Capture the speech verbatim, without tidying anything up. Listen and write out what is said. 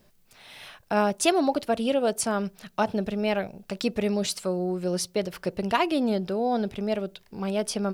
Темы могут варьироваться от, например, какие преимущества у велосипеда в Копенгагене, до, например, вот моя тема